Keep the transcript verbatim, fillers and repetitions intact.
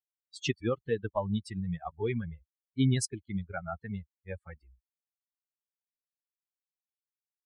с четвертой дополнительными обоймами и несколькими гранатами эф один.